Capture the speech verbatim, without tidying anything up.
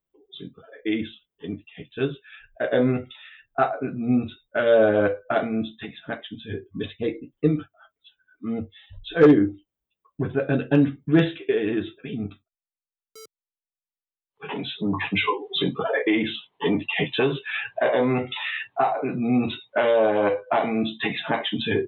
sympathy indicators, um, and uh, and take some action to mitigate the impact. Um, so, with the, and, and risk is, I mean, putting some controls in place, indicators, um, and uh, and take some action to